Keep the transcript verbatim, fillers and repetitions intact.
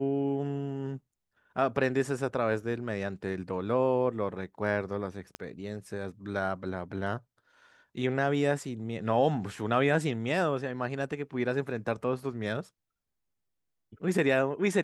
mm, aprendes es a través del, mediante el dolor, los recuerdos, las experiencias, bla, bla, bla. Y una vida sin miedo. No, pues, una vida sin miedo. O sea, imagínate que pudieras enfrentar todos tus miedos. Uy, sería, uy,